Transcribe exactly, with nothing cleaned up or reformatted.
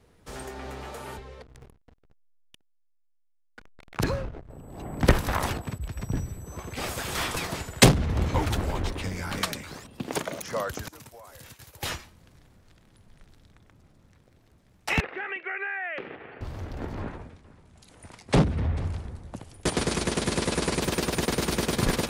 Overwatch K I A. Charges acquired. Incoming grenade!